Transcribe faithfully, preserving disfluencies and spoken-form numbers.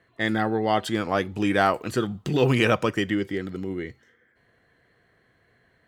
and now we're watching it like bleed out instead of blowing it up like they do at the end of the movie.